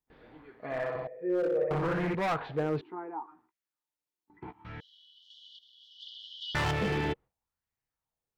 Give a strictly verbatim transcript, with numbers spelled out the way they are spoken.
Uh, thirty bucks, man. Let's try it out.